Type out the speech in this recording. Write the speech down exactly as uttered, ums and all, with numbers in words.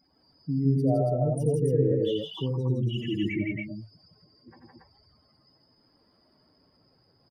Use our multivariate Gaussian distribution.